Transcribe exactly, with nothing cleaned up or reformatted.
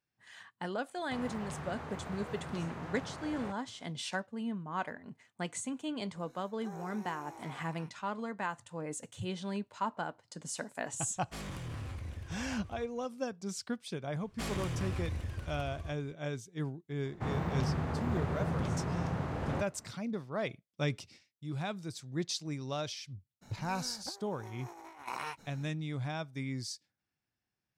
I love the language in this book, which moved between richly lush and sharply modern, like sinking into a bubbly warm bath and having toddler bath toys occasionally pop up to the surface. I love that description. I hope people don't take it uh, as as, ir- as too irreverent, but that's kind of right. Like, you have this richly lush past story, and then you have these